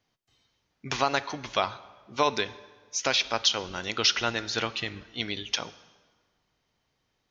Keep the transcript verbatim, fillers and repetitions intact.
Bwana kubwa, wody! Staś patrzał na niego szklanym wzrokiem i milczał.